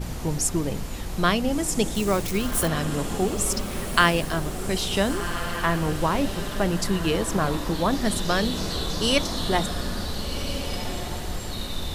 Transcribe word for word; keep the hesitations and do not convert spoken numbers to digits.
homeschooling. My name is Nikki Rodriguez and I'm your host. I am a Christian. I'm a wife of twenty-two years, married to one husband, eight blessed